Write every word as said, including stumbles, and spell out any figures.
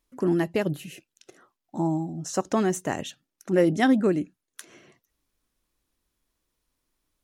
que l'on a perdu en sortant d'un stage. On avait bien rigolé.